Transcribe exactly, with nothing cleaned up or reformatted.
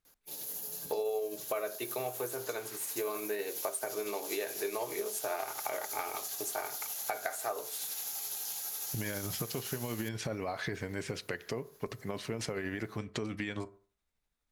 O para ti, ¿cómo fue esa transición de pasar de novia, de novios a, a, a, pues a, a casados? Mira, nosotros fuimos bien salvajes en ese aspecto, porque nos fuimos a vivir juntos bien